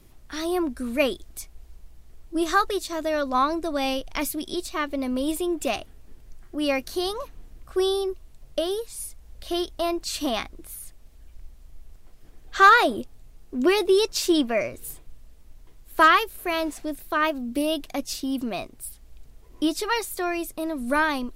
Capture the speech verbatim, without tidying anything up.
I am great. We help each other along the way as we each have an amazing day. We are King, Queen, Ace, Kate, and Chance. Hi, we're the Achievers. Five friends with five big achievements. Each of our stories in a rhyme